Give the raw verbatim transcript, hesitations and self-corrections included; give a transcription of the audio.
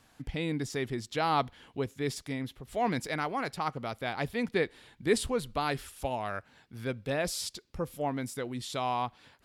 campaign to save his job with this game's performance. And I want to talk about that. I think that this was by far the best performance that we saw